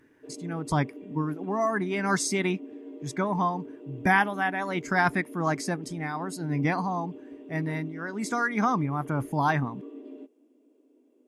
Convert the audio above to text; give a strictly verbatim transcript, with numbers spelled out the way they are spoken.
You know, it's like we're we're already in our city. Just go home, battle that L A traffic for like seventeen hours, and then get home, and then you're at least already home. You don't have to fly home.